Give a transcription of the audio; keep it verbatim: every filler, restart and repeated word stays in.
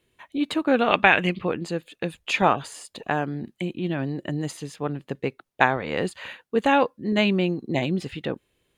You talk a lot about the importance of of trust, um, y you know, and and this is one of the big barriers. Without naming names, if you don't